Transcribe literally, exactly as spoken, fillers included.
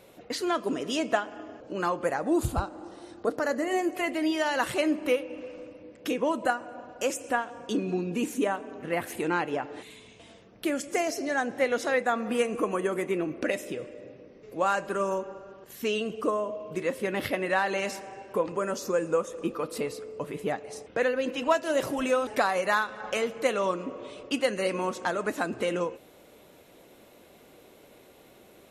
Es una comedieta, una ópera bufa, pues para tener entretenida a la gente que vota esta inmundicia reaccionaria. Que usted, señor Antelo, sabe tan bien como yo que tiene un precio. Cuatro, cinco direcciones generales con buenos sueldos y coches oficiales. Pero el veinticuatro de julio caerá el telón y tendremos a López Antelo